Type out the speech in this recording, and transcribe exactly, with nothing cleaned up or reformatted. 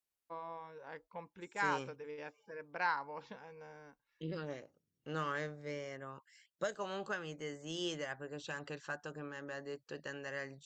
è complicato, Sì. devi essere bravo. Cioè, n- Eh, No, è vero. Poi comunque mi desidera perché c'è anche il fatto che mi abbia detto di andare al